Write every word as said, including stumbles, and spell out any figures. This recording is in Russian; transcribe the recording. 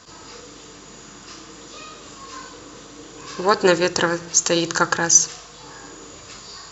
вот на ветрова стоит как раз